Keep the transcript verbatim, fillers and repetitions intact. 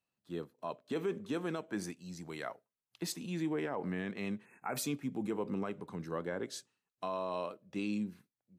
give up. Giving, giving up is the easy way out. It's the easy way out, man. And I've seen people give up in life, become drug addicts. Uh, they've